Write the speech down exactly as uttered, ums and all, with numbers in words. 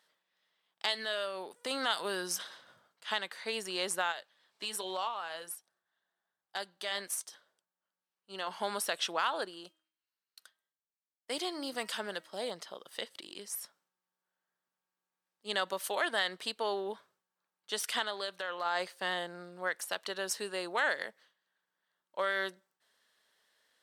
And the thing that was kind of crazy is that these laws against, you know, homosexuality, they didn't even come into play until the fifties. You know, before then, people just kind of lived their life and were accepted as who they were. Or